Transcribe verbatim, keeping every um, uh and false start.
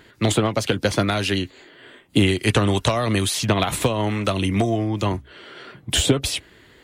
Non seulement parce que le personnage est, est, est un auteur, mais aussi dans la forme, dans les mots, dans tout ça. Puis